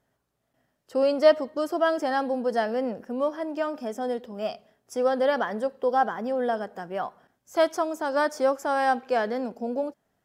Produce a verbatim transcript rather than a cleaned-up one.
조인재 북부소방재난본부장은 근무 환경 개선을 통해 직원들의 만족도가 많이 올라갔다며 새 청사가 지역사회와 함께하는 공공